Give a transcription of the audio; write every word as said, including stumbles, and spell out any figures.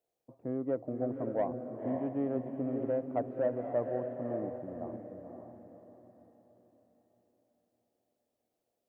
교육의 공공성과 민주주의를 지키는 길에 같이 하겠다고 천명했습니다.